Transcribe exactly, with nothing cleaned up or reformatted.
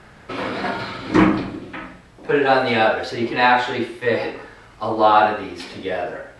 put it on the other. So you can actually fit a lot of these together.